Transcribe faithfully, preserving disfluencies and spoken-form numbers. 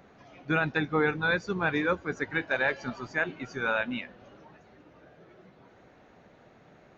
Durante el gobierno de su marido fue secretaria de Acción Social y Ciudadanía.